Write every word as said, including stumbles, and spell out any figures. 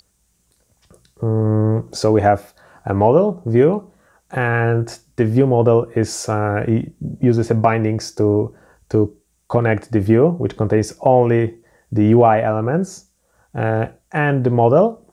Um, so we have a model view, and the view model is uh, uses a bindings to to connect the view, which contains only the U I elements, uh, and the model,